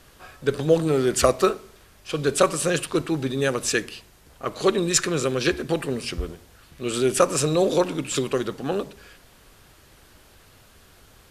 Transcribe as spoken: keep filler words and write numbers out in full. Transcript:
да помогне на децата, защото децата са нещо, което обединяват всеки. Ако ходим да искаме за мъжете, по-трудно ще бъде. Но за децата са много хора, които са готови да помогнат.